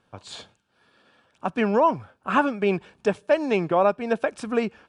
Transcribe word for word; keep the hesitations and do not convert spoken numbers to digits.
I've been wrong. I haven't been defending God. I've been effectively